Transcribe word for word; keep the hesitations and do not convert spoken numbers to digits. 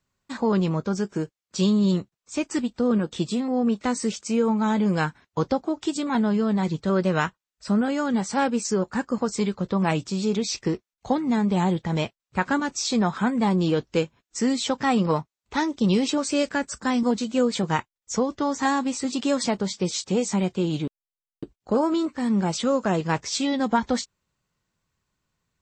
法に基づく人員、設備等の基準を満たす必要があるが、男木島のような離島では、そのようなサービスを確保することが著しく困難であるため、高松市の判断によって、通所介護、短期入所生活介護事業所が相当サービス事業者として指定されている。公民館が生涯学習の場として、